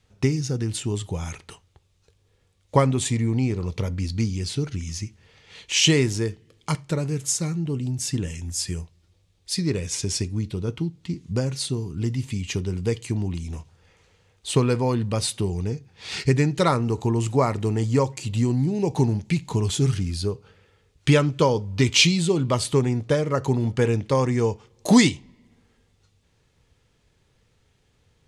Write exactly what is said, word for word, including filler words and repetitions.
attesa del suo sguardo. Quando si riunirono tra bisbigli e sorrisi, scese attraversandoli in silenzio. Si diresse, seguito da tutti, verso l'edificio del vecchio mulino. Sollevò il bastone ed, entrando con lo sguardo negli occhi di ognuno con un piccolo sorriso, piantò deciso il bastone in terra con un perentorio «Qui!».